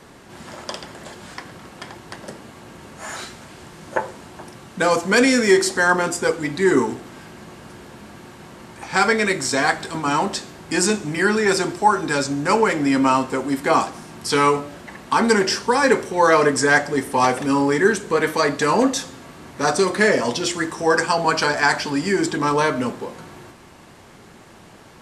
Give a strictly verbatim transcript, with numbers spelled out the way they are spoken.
Now, with many of the experiments that we do, having an exact amount isn't nearly as important as knowing the amount that we've got. So I'm going to try to pour out exactly five milliliters, but if I don't, that's okay. I'll just record how much I actually used in my lab notebook.